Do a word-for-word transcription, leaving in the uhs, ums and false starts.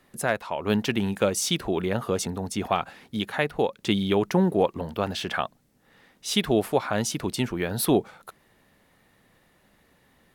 在讨论制定一个稀土联合行动计划，以开拓这一由中国垄断的市场。稀土富含稀土金属元素，